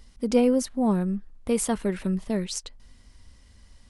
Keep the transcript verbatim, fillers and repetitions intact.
The day was warm, they suffered from thirst.